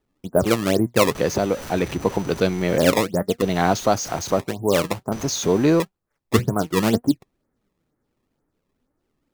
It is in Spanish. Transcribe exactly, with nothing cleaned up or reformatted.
quitarle mérito a lo que es al, al equipo completo de M B R, ya que tienen a Asfas. Asfas es un jugador bastante sólido que se mantiene en el equipo.